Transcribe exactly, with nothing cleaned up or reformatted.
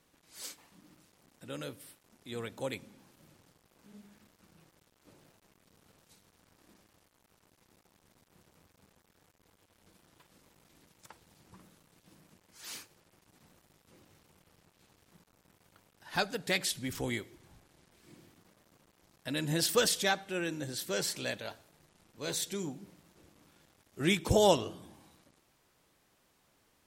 I don't know if you're recording. Have the text before you. And in his first chapter, in his first letter, verse two, recall